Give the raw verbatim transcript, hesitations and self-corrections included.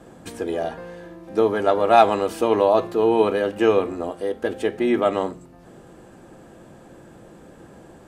dove lavoravano solo otto ore al giorno e percepivano